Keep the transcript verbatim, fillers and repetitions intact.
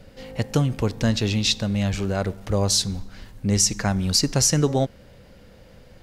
É tão importante a gente também ajudar o próximo nesse caminho. Se está sendo bom